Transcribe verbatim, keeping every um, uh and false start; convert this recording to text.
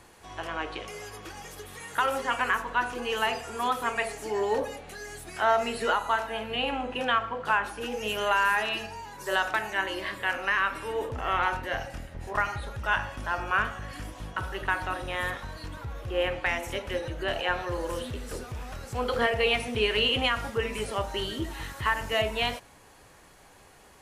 tenang aja. Kalau misalkan aku kasih nilai nol sampai sepuluh, uh, Mizu Aqua ini mungkin aku kasih nilai delapan kali ya, karena aku uh, agak kurang suka sama aplikatornya, dia yang pendek dan juga yang lurus itu. Untuk harganya sendiri, ini aku beli di Shopee, harganya